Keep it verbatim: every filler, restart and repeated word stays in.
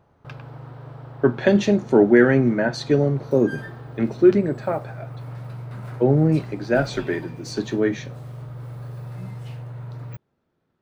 Her penchant for wearing masculine clothing, including a top hat, only exacerbated the situation.